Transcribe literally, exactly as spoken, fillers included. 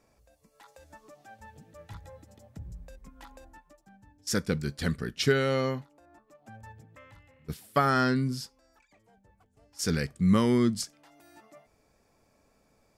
Set up the temperature, the fans, select modes,